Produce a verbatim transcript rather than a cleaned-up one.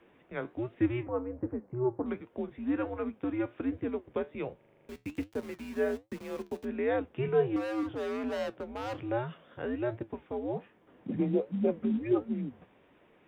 En Ancún se vive un ambiente festivo por lo que considera una victoria frente a la ocupación. Critique esta medida, señor José Leal. ¿Qué lo ha llevado a Israel a tomarla? Adelante, por favor. Sí, ya, ya aprendió, sí.